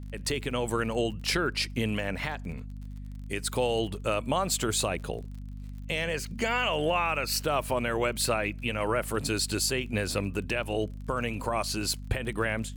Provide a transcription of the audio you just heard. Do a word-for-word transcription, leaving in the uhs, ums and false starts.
had taken over an old church in Manhattan. It's called uh, Monster Cycle. And it's got a lot of stuff on their website, you know, references to Satanism, the devil, burning crosses, pentagrams,